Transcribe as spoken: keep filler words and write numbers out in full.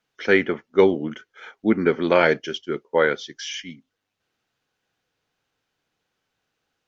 plate of gold wouldn't have lied just to acquire six sheep.